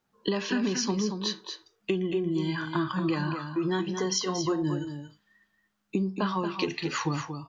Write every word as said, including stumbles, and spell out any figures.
La femme est sans doute une lumière, un regard, une invitation au bonheur, une parole quelquefois,